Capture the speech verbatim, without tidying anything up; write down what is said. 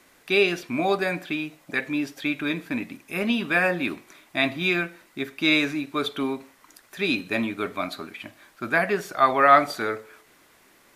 k is more than three, that means three to infinity, any value. And here if k is equals to three, then you got one solution. So that is our answer